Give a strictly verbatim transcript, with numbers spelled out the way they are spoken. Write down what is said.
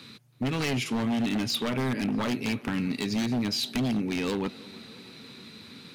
Middleaged woman in a sweater and white apron is using a spinning wheel with